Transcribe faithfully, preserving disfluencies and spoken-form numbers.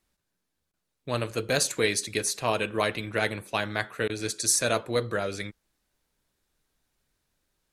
One of the best ways to get started writing Dragonfly macros is to set up web browsing.